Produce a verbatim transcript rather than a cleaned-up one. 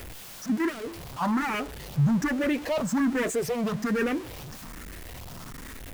সুতরাং আমরা দুটো পরীক্ষার ফুল প্রসেসিং দেখতে পেলাম।